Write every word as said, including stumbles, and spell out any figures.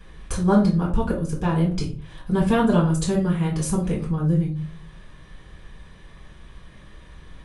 To London my pocket was about empty, and I found that I must turn my hand to something for my living.